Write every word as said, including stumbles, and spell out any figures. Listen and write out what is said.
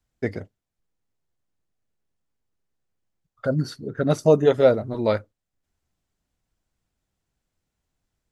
فكرة. كان ناس كان ناس فاضية فعلا والله.